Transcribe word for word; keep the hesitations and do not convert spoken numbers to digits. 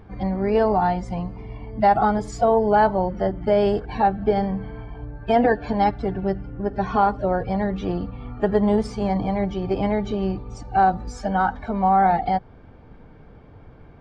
and realizing that on a soul level that they have been interconnected with, with the Hathor energy, the Venusian energy, the energy of Sanat Kumara, and